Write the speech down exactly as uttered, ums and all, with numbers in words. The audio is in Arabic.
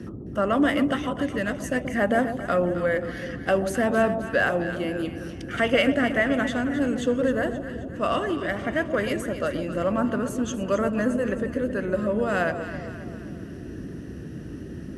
طالما انت حاطط لنفسك هدف او او سبب او يعني حاجة انت هتعمل عشانها الشغل ده، فاه يبقى حاجة كويسة. طيب طالما انت بس مش مجرد نازل لفكرة اللي هو